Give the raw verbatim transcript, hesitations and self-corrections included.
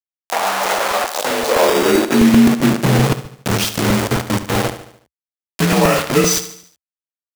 You know what? This